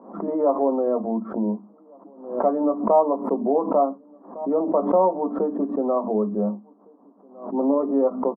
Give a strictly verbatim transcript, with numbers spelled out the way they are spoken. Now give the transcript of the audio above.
шлі ягоныя вучні. Калі настала субота, ён пачаў вучыць у сінагозе. Многія, хто